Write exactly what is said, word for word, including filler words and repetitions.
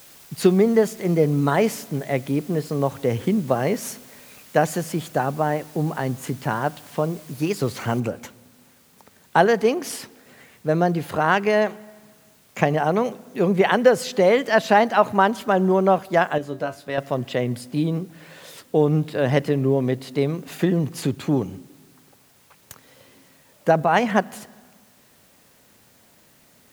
zumindest in den meisten Ergebnissen noch der Hinweis, dass es sich dabei um ein Zitat von Jesus handelt. Allerdings, wenn man die Frage, keine Ahnung, irgendwie anders stellt, erscheint auch manchmal nur noch, ja, also das wäre von James Dean und äh, hätte nur mit dem Film zu tun. Dabei hat